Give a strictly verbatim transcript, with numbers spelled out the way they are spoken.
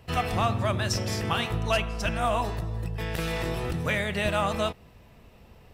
The pogromists might like to know, where did all the